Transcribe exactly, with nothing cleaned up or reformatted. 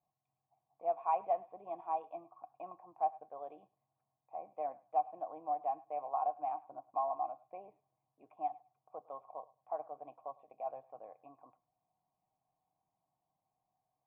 They have high density and high incompressibility. Okay, they're definitely more dense. They have a lot of mass in a small amount of space. You can't put those particles any closer together, so they're incompressible.